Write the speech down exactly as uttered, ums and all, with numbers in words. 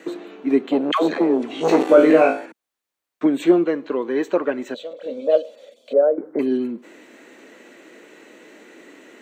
y de quien no se dice cuál era la función dentro de esta organización criminal que hay en